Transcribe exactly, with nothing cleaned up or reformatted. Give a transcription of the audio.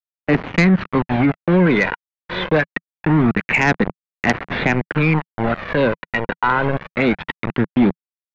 A sense of euphoria swept through the cabin as the champagne was served and the islands edged into view.